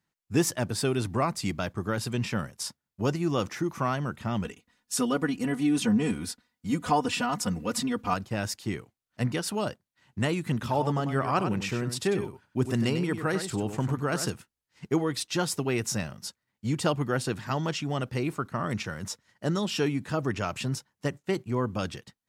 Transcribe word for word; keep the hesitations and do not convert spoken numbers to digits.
This episode is brought to you by Progressive Insurance. Whether you love true crime or comedy, celebrity interviews or news, you call the shots on what's in your podcast queue. And guess what? Now you can call, call them on your auto, auto insurance too with the Name Your Price tool from Progressive. It works just the way it sounds. You tell Progressive how much you want to pay for car insurance, and they'll show you coverage options that fit your budget.